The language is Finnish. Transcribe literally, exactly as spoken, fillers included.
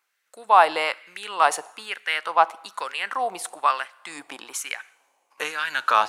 Kuvailee, millaiset piirteet ovat ikonien ruumiskuvalle tyypillisiä. Ei ainakaan